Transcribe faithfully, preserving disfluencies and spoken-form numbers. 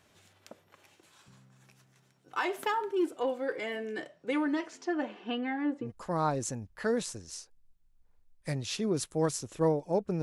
I found these over in, they were next to the hangers. Cries and curses, and she was forced to throw open the